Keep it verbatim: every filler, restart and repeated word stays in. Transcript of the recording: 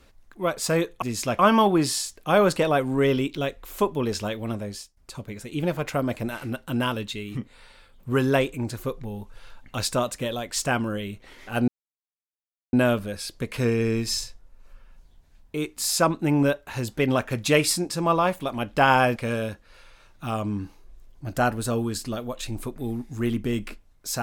Right, so it's like I'm always I always get like really like football is like one of those topics that even if I try and make an, an analogy relating to football, I start to get like stammery and nervous because it's something that has been like adjacent to my life. Like my dad, uh, um, my dad was always like watching football, really big